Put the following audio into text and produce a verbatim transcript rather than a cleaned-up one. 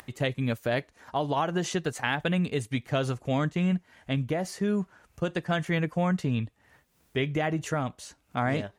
taking effect. A lot of the shit that's happening is because of quarantine. And guess who put the country into quarantine? Big Daddy Trumps. All right. Yeah.